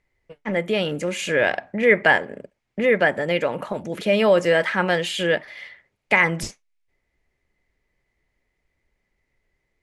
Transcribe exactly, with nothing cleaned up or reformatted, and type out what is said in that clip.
看的电影就是日本日本的那种恐怖片，因为我觉得他们是感